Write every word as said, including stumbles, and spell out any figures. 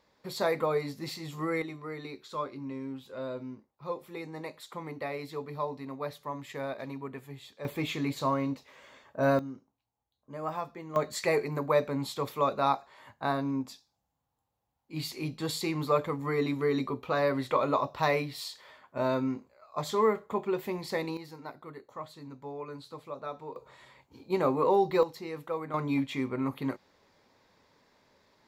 Per se, guys, this is really, really exciting news. Um, hopefully in the next coming days he'll be holding a West Brom shirt and he would have officially signed. Um, now I have been like scouting the web and stuff like that, and he's, he just seems like a really, really good player. He's got a lot of pace. Um, I saw a couple of things saying he isn't that good at crossing the ball and stuff like that, but you know, we're all guilty of going on YouTube and looking at